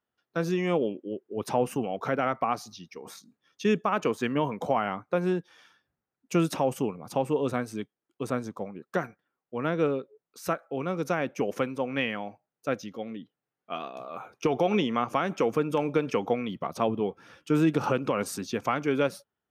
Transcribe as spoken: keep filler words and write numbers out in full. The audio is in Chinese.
但是因为我我我超速嘛，我开大概八十几九十，其实八九十也没有很快啊，但是就是超速了嘛，超速二三十二三十公里，干我那个三我那个在九分钟内哦，在几公里？呃，九公里嘛，反正九分钟跟九公里吧，差不多，就是一个很短的时间，反正就是在